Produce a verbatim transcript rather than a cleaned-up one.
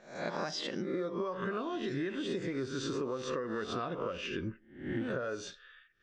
question. Uh, well, chronology, the interesting thing is this is the one story where it's not a question, because